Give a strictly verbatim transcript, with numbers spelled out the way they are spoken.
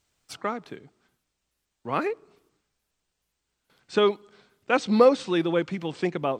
subscribe to, right? So that's mostly the way people think about